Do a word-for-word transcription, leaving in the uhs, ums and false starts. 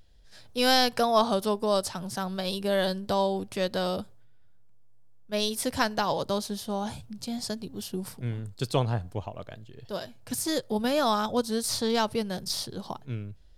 因为跟我合作过的厂商每一个人都觉得每一次看到我都是说、欸、你今天身体不舒服，嗯，就状态很不好的感觉。对，可是我没有啊，我只是吃药变得很迟缓。嗯，